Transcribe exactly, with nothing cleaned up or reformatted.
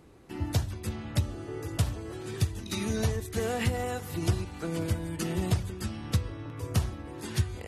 You lift a heavy burden